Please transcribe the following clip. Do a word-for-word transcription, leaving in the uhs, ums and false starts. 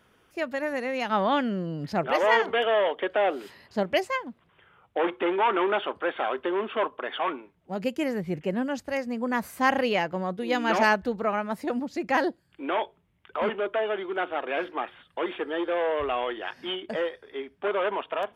Pérez de Heredia, Gabón. ¿Sorpresa? Gabón, Bego, ¿qué tal? ¿Sorpresa? Hoy tengo, no una sorpresa, hoy tengo un sorpresón. ¿Qué quieres decir? ¿Que no nos traes ninguna zarria, como tú llamas no. a tu programación musical? No, hoy no traigo ninguna zarria, es más, hoy se me ha ido la olla. Y eh, eh, puedo demostrar